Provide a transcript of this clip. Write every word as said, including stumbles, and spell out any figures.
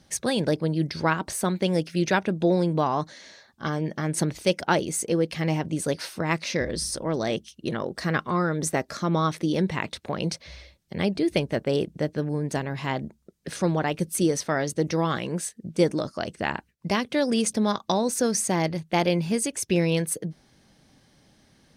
explained, like when you drop something, like if you dropped a bowling ball on on some thick ice, it would kind of have these like fractures or like, you know, kind of arms that come off the impact point. And I do think that they that the wounds on her head, from what I could see as far as the drawings, did look like that. Doctor Liestema also said that in his experience,